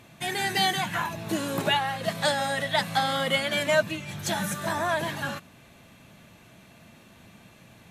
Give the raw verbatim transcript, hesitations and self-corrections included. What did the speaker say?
Just fine.